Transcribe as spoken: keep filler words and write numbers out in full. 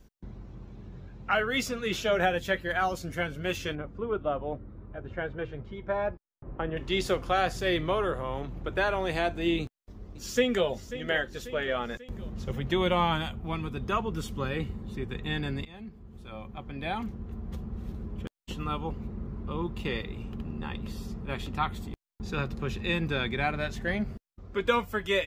I recently showed how to check your Allison transmission fluid level at the transmission keypad on your Diesel Class A motorhome, but that only had the single, single numeric display single, on it. Single. So if we do it on one with a double display, see the in and the in, so up and down, transmission level, okay, nice. It actually talks to you. Still have to push in to get out of that screen. But don't forget,